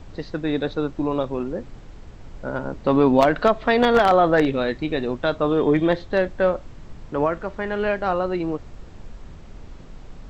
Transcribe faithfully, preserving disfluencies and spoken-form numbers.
এর সাথে যেটার সাথে তুলনা করলে। আহ, তবে ওয়ার্ল্ড কাপ ফাইনালে আলাদাই হয়, ঠিক আছে ওটা, তবে ওই ম্যাচটা একটা, ওয়ার্ল্ড কাপ ফাইনালে একটা আলাদা ইমোশন।